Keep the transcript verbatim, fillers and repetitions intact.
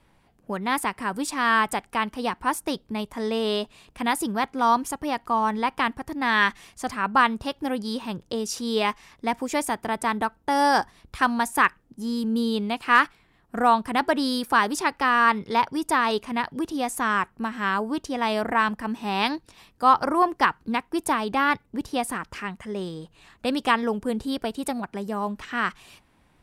หัวหน้าสาขาวิชาจัดการขยะพลาสติกในทะเลคณะสิ่งแวดล้อมทรัพยากรและการพัฒนาสถาบันเทคโนโลยีแห่งเอเชียและผู้ช่วยศาสตราจารย์ดร.ธรรมศักดิ์ยีมีนนะคะรองคณบดีฝ่ายวิชาการและวิจัยคณะวิทยาศาสตร์มหาวิทยาลัยรามคำแหงก็ร่วมกับนักวิจัยด้านวิทยาศาสตร์ทางทะเลได้มีการลงพื้นที่ไปที่จังหวัดระยองค่ะ